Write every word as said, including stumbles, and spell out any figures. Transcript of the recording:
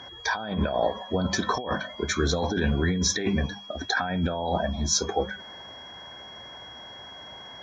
Tyndall went to court, which resulted in reinstatement of Tyndall and his supporter.